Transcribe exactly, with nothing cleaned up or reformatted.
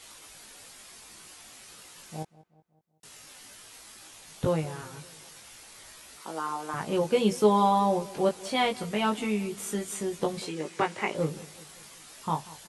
对啊，好啦好啦，哎，我跟你说，我我现在准备要去吃吃东西了，不然太饿了。好，